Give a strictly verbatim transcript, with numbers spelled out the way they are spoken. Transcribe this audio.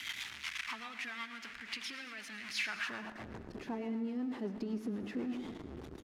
Although drawn with a particular resonance structure, the trianion has D symmetry.